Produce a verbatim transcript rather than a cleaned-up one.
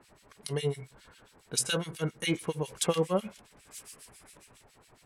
I mean, the seventh and eighth of October.